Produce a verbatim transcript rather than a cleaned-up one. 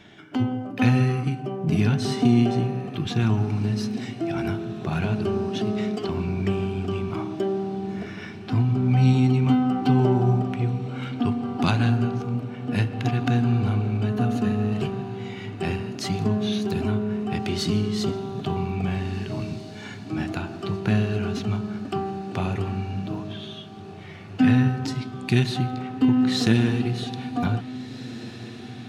Ei, dias risi, tus eones, jana paradosi, tom minima, tom minima doppio, to parallelum, e prebellum metaferi, et si ostena, episisit tom meron, meta to perasma, to parondos, et si kesi, uxeris,